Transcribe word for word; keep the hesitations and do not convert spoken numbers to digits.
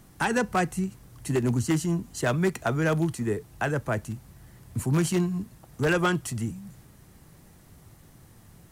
Either party to the negotiation shall make available to the other party information relevant to the